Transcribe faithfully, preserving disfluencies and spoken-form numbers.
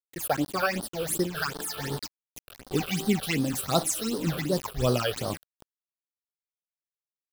Das war ein kleines Haus in Hatzfeld. Und ich bin Clemens Hatzel und bin der Chorleiter.